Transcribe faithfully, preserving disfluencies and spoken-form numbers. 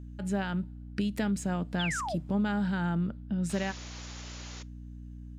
pýtam sa otázky, pomáham zrealizovať